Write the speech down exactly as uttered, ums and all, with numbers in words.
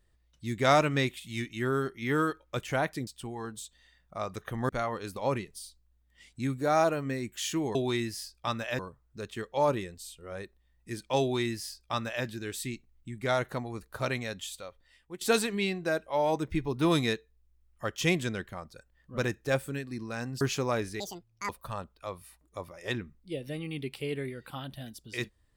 You got to make you you're you're attracting towards uh, the commercial power is the audience. You got to make sure always on the edge that your audience, right, is always on the edge of their seat. You got to come up with cutting edge stuff, which doesn't mean that all the people doing it are changing their content, right. But it definitely lends commercialization of con of of ilm. Yeah, then you need to cater your content specifically.